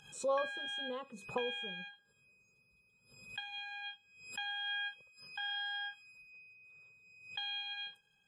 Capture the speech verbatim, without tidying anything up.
Slow since the neck is pulsing.